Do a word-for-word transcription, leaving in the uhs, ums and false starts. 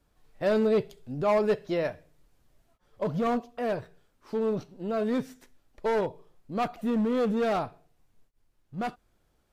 Henrik Dahleke. Och jag är journalist på Mac Media. Mac